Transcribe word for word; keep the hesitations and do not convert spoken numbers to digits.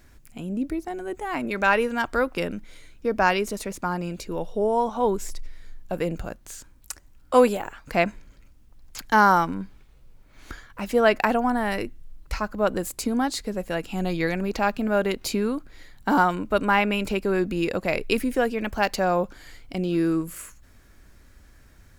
ninety percent of the time, your body is not broken. Your body's just responding to a whole host of inputs. Oh, yeah. Okay. Um, I feel like I don't want to talk about this too much because I feel like, Hannah, you're going to be talking about it too. Um, but my main takeaway would be, okay, if you feel like you're in a plateau and you've